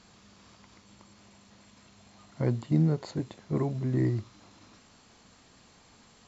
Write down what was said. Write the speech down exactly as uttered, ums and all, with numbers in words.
одиннадцать рублей